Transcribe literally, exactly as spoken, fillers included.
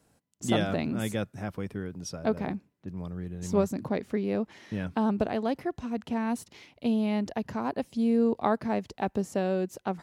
some yeah, things. I got halfway through it and decided okay. I didn't want to read it anymore. This wasn't quite for you. Yeah. Um, but I like her podcast, and I caught a few archived episodes of